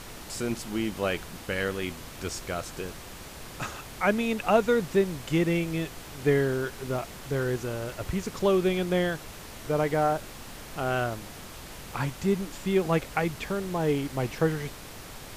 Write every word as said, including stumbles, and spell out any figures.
since we've like barely discussed it? I mean, other than getting there, the, there is a, a piece of clothing in there that I got. Um, I didn't feel like I'd turned my, my treasure